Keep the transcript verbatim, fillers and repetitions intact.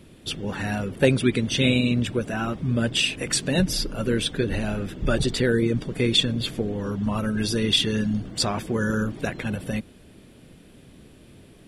We'll have things we can change without much expense. Others could have budgetary implications for modernization, software, that kind of thing.